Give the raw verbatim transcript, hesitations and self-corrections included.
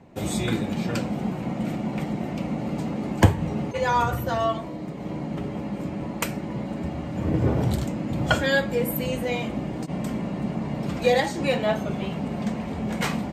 You see it in the shirt. Y'all, so shrimp is seasoned. Yeah, that should be enough for me.